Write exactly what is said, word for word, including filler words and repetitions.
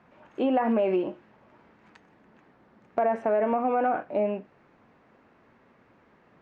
y las medí para saber más o menos en